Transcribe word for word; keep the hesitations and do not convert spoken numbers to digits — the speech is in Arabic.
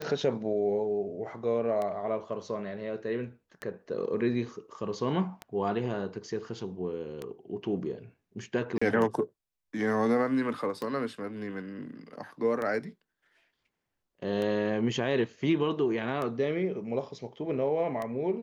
خشب و- وحجارة على الخرسانة، يعني هي تقريبا كانت اوريدي خرسانة وعليها تكسيات خشب و- وطوب، يعني مش متأكد يعني هو بالظبط. ك... يعني هو ده مبني من خرسانة مش مبني من أحجار عادي؟ آه مش عارف، في برضو يعني انا قدامي ملخص مكتوب ان هو معمول